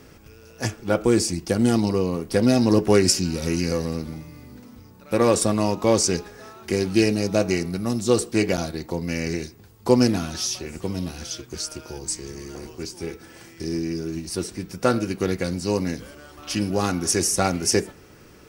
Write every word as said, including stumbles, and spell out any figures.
Eh, la poesia, chiamiamolo, chiamiamolo poesia, io, però sono cose che viene da dentro, non so spiegare come, come nasce, come nasce queste cose, queste, eh, sono scritte tante di quelle canzoni, cinquanta, sessanta, settanta,